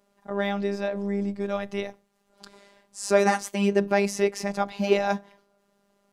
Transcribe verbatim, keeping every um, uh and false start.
around is a really good idea. So that's the, the basic setup here.